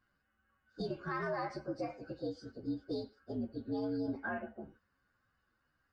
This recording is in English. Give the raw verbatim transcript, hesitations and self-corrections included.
See the chronological justification for these dates in the Pygmalion article.